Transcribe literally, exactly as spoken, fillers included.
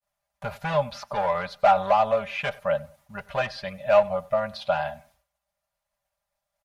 The film score is by Lalo Schifrin, replacing Elmer Bernstein.